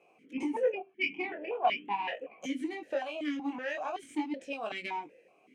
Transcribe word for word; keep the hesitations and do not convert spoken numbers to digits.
You really don't take care of me like that. Isn't it funny how when I, I was seventeen when I got